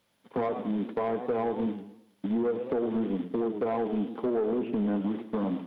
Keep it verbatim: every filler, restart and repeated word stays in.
approximately five thousand U S soldiers and four thousand coalition members from